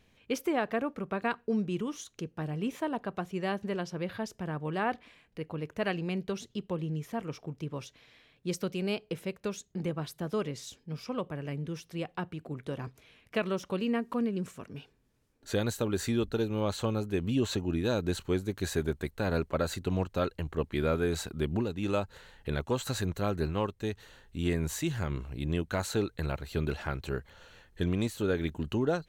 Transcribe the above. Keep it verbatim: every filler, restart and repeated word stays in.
Este ácaro propaga un virus que paraliza la capacidad de las abejas para volar, recolectar alimentos y polinizar los cultivos. Y esto tiene efectos devastadores, no solo para la industria apicultora. Carlos Colina con el informe. Se han establecido tres nuevas zonas de bioseguridad después de que se detectara el parásito mortal en propiedades de Bouladilla, en la costa central del norte, y en Seaham y Newcastle, en la región del Hunter. El ministro de Agricultura,